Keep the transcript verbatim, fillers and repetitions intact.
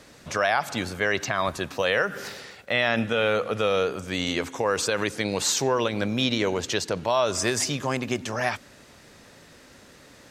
draft. He was a very talented player. And the, the, the, of course, everything was swirling. The media was just abuzz. Is he going to get drafted?